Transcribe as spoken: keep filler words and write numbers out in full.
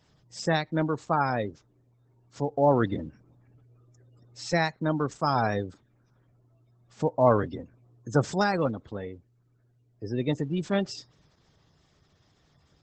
Sack number five for Oregon. Sack number five for Oregon. It's a flag on the play. Is it against the defense?